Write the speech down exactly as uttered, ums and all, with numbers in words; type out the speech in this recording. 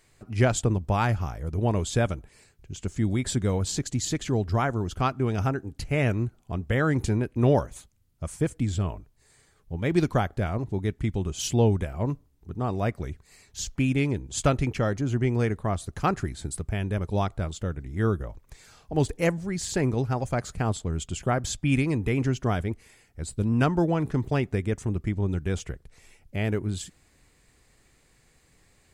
Just on the Bi-High, or the one oh seven. Just a few weeks ago, a sixty-six-year-old driver was caught doing one hundred ten on Barrington at North, a fifty zone. Well, maybe the crackdown will get people to slow down, but not likely. Speeding and stunting charges are being laid across the country since the pandemic lockdown started a year ago. Almost every single Halifax councillor has described speeding and dangerous driving as the number one complaint they get from the people in their district. And it was